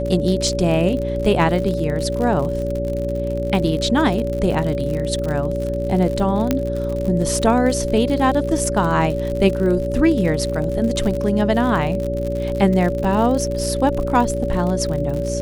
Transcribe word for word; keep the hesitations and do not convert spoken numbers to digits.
In each day, they added a year's growth. And each night, they added a year's growth. And at dawn, when the stars faded out of the sky, they grew three years' growth in the twinkling of an eye. And their boughs swept across the palace windows.